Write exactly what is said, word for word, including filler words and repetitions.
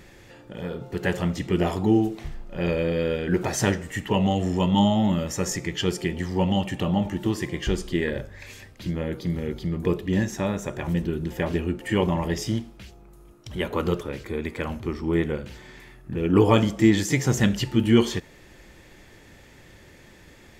euh, peut-être un petit peu d'argot. Euh, le passage du tutoiement au vouvoiement, euh, ça c'est quelque chose qui est du vouvoiement au tutoiement plutôt, c'est quelque chose qui, est, euh, qui, me, qui, me, qui me botte bien, ça, ça permet de, de faire des ruptures dans le récit. Il y a quoi d'autre avec lesquels on peut jouer le, le, l'oralité, je sais que ça c'est un petit peu dur.